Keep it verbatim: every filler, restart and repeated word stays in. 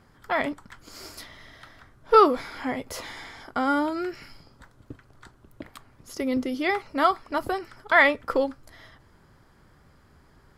Alright. Whew, alright. Um, let's dig into here. No? Nothing? Alright, cool.